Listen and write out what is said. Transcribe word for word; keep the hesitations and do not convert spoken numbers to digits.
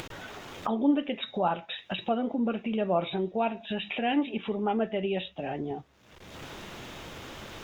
Alguns d'aquests quarks es poden convertir llavors en quarks estranys i formar matèria estranya.